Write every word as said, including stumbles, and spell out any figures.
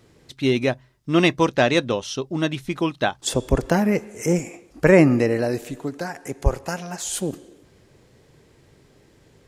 Spiega, non è portare addosso una difficoltà. Sopportare è prendere la difficoltà e portarla su.